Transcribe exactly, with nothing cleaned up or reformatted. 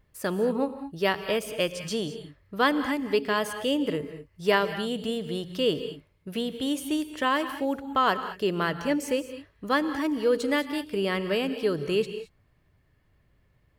समूहों या S H G, one धन विकास केंद्र या वी डी वी के, V P C try food park के माध्यम से वन धन योजना के क्रियान्वयन के उद्देश्य